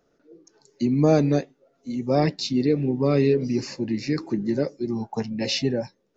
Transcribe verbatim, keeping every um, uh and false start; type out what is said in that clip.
Imana ibakire mubayo mbifurije kugira iruhuko ridashira.